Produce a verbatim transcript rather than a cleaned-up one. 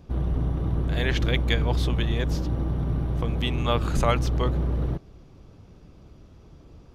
eine Strecke, auch so wie jetzt, von Wien nach Salzburg.